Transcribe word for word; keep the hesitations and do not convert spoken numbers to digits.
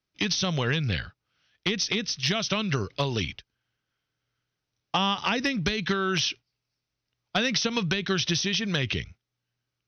It's somewhere in there. It's it's just under elite. Uh, I think Baker's, I think some of Baker's decision making